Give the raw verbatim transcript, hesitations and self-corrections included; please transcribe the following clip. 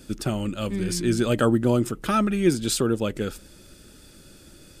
the tone of mm. this? Is it like, are we going for comedy? Is it just sort of like a